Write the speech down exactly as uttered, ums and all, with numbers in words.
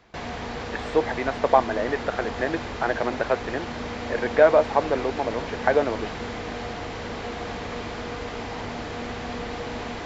الصبح في ناس طبعا ملاعين دخلت نامت، انا كمان دخلت نمت. الرجاله بقى اصحابنا اللي هم مالهمش في حاجه انا ما